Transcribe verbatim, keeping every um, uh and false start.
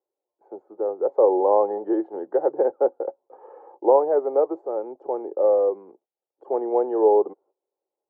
since two thousand. That's a long engagement. Goddamn. Long has another son, twenty, um, twenty-one-year-old